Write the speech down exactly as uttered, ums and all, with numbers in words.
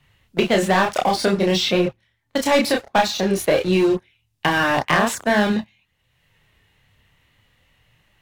because that's also going to shape the types of questions that you uh, ask them